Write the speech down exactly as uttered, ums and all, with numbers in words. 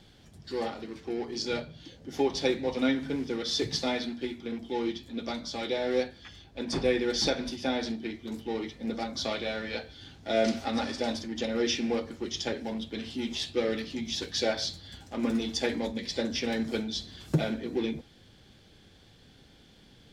draw out of the report is that before Tate Modern opened, there were six thousand people employed in the Bankside area, and today there are seventy thousand people employed in the Bankside area, um, and that is down to the regeneration work, of which Tate Modern's been a huge spur and a huge success. And when the Tate Modern extension opens, um, it will